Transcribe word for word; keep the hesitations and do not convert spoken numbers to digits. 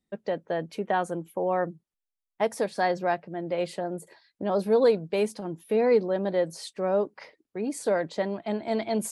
looked at the two thousand four exercise recommendations, you know, it was really based on very limited stroke research, and and and, and